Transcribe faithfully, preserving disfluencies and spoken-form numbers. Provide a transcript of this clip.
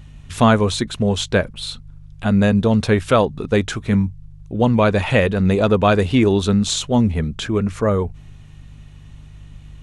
five or six more steps, and then Dante felt that they took him one by the head and the other by the heels and swung him to and fro.